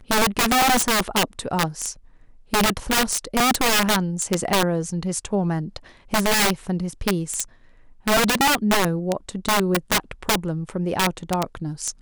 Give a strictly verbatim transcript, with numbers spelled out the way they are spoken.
He had given himself up to us. He had thrust into our hands his errors and his torment, his life and his peace, and we did not know what to do with that problem from the outer darkness.